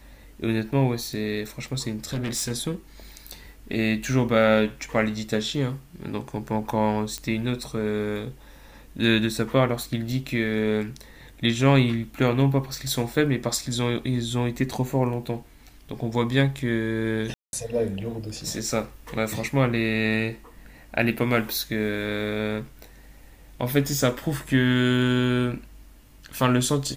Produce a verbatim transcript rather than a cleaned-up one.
Et honnêtement, ouais, c'est, franchement, c'est une très belle sensation. Et toujours, bah, tu parlais d'Itachi, hein. Donc on peut encore en citer une autre euh, de, de sa part lorsqu'il dit que les gens ils pleurent non pas parce qu'ils sont faibles, mais parce qu'ils ont, ils ont été trop forts longtemps. Donc on voit bien que. Celle-là est lourde aussi. C'est ça. Ouais, franchement, elle est, elle est pas mal parce que. En fait, ça prouve que. Enfin, le senti...